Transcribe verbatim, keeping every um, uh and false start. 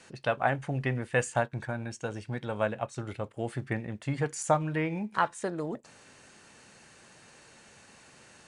Ich glaube, ein Punkt, den wir festhalten können, ist, dass ich mittlerweile absoluter Profi bin im Tücher zusammenlegen. Absolut.